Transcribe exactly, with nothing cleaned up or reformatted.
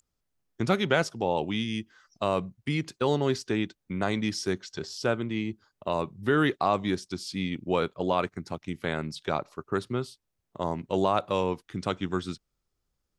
Kentucky basketball, we uh, beat Illinois State ninety-six to seventy. Uh, very obvious to see what a lot of Kentucky fans got for Christmas. Um, a lot of Kentucky versus